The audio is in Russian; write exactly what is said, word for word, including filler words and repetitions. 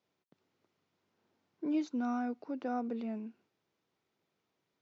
не знаю куда блин